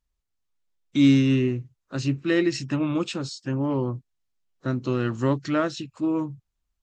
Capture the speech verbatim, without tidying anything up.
Y así playlists, y tengo muchas, tengo tanto de rock clásico,